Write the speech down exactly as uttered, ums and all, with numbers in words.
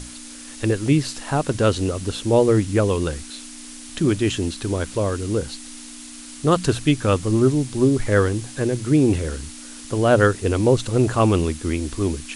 and at least half a dozen of the smaller yellowlegs, two additions to my Florida list. Not to speak of a little blue heron and a green heron, the latter in a most uncommonly green plumage.